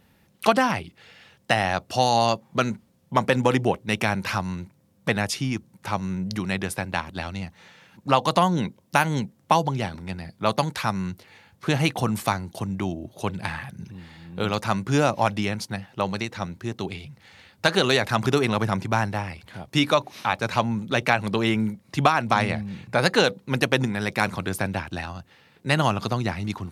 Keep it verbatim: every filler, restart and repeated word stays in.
ก็ได้แต่พอมันมันเป็นบริบทในการทำเป็นอาชีพทำอยู่ใน The Standard แล้วเนี่ยเราก็ต้องตั้งเป้าบางอย่างเหมือนกันนะเราต้องทำเพื่อให้คนฟังคนดูคนอ่านเออเราทำเพื่อ audience นะเราไม่ได้ทำเพื่อตัวเองถ้าเกิดเราอยากทำเพื่อตัวเองเราไปทำที่บ้านได้พี่ก็อาจจะทำรายการของตัวเองที่บ้านไปอ่ะแต่ถ้าเกิดมันจะเป็นหนึ่งในรายการของ The Standard แล้วแน่นอนเราก็ต้องอยากให้มีคน